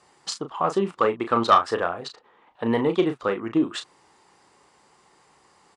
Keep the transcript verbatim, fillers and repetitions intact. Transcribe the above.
the positive plate becomes oxidized and the negative plate reduced.